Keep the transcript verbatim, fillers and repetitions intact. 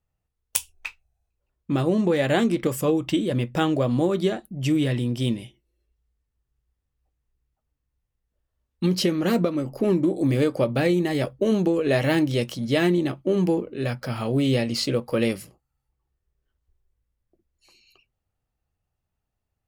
Maumbo ya rangi tofauti yamepangwa moja juu ya lingine. Mche mraba mwekundu umewekwa baina ya umbo la rangi ya kijani na umbo la kahawia lisilokolevu.